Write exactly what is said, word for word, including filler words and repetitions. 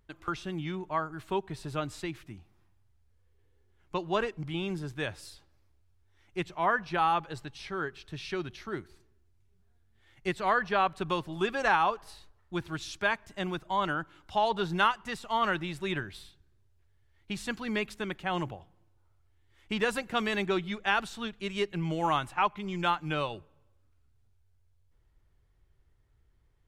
person, you are, your focus is on safety. But what it means is this. It's our job as the church to show the truth. It's our job to both live it out with respect and with honor. Paul does not dishonor these leaders. He simply makes them accountable. He doesn't come in and go, you absolute idiot and morons, how can you not know?